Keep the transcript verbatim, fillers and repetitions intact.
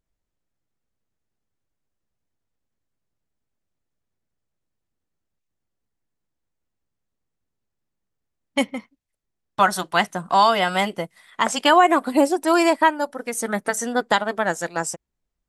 Por supuesto, obviamente. Así que bueno, con eso te voy dejando porque se me está haciendo tarde para hacer la cena.